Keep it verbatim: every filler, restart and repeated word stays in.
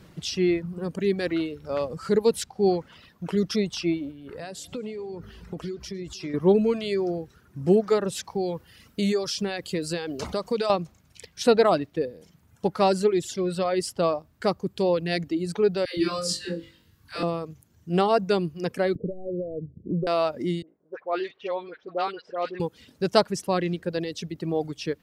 na primjer i Hrvatsku, uključujući i Estoniju, uključujući i Rumuniju, Bugarsku i još neke zemlje. Tako da, šta da radite? Pokazali su zaista kako to negde izgleda i ja se uh, nadam na kraju krajeva da i zahvaljujući ovome što danas radimo, da takve stvari nikada neće biti moguće